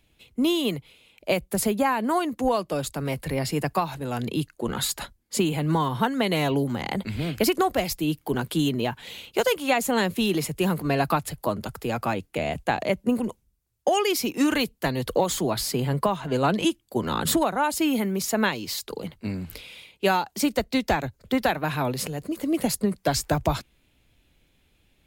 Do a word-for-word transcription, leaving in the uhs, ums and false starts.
niin, että se jää noin puolitoista metriä siitä kahvilan ikkunasta. Siihen maahan menee lumeen. Mm-hmm. Ja sitten nopeasti ikkuna kiinni. Ja jotenkin jäi sellainen fiilis, että ihan kun meillä katsekontaktia kaikkea, että, että niin kuin olisi yrittänyt osua siihen kahvilan ikkunaan, suoraan siihen, missä mä istuin. Mm. Ja sitten tytär, tytär vähän oli silleen, että mitä, mitäs nyt tässä tapahtuu?